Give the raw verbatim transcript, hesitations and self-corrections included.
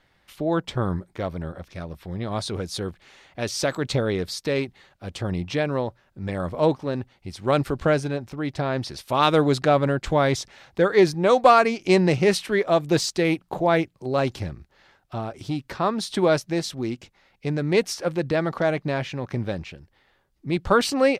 four-term governor of California, also had served as Secretary of State, Attorney General, Mayor of Oakland. He's run for president three times. His father was governor twice. There is nobody in the history of the state quite like him. Uh, he comes to us this week in the midst of the Democratic National Convention. Me personally,